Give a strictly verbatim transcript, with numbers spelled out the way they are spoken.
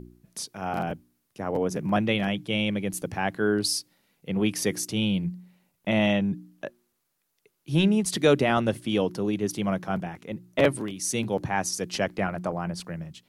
uh, God, what was it? Monday night game against the Packers in week sixteen. And he needs to go down the field to lead his team on a comeback. And every single pass is a check down at the line of scrimmage.